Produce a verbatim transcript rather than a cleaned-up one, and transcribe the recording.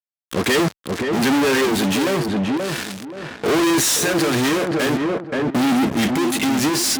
Okay? Okay? The middle of the G, the G, all is centered here, and, and we, we put in this